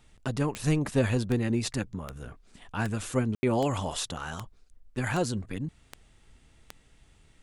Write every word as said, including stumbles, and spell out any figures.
I don't think there has been any stepmother, either friendly or hostile. There hasn't been.